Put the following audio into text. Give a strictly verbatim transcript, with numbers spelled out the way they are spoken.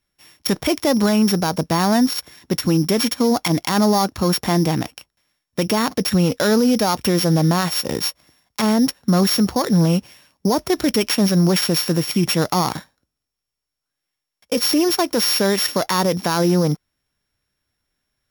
to pick their brains about the balance between digital and analog post-pandemic, the gap between early adopters and the masses, and, most importantly, what their predictions and wishes for the future are. It seems like the search for added value in